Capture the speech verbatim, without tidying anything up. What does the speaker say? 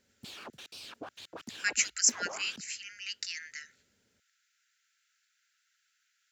хочу посмотреть фильм легенда